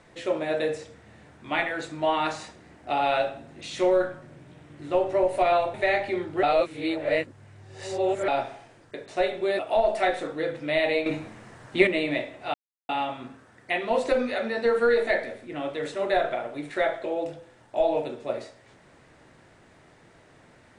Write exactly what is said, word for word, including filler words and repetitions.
Methods, miner's moss, uh, short, low profile, vacuum rib, uh, played with all types of rib matting, you name it. Um, and most of them, I mean, they're very effective. You know, there's no doubt about it. We've trapped gold all over the place.